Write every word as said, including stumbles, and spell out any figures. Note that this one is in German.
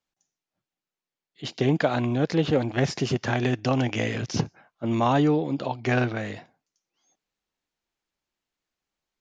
Ich denke an nördliche und westliche Teile Donegals, an Mayo und auch Galway.